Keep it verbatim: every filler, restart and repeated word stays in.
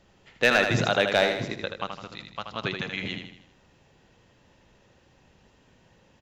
Then like this other guy said that want to want to interview him.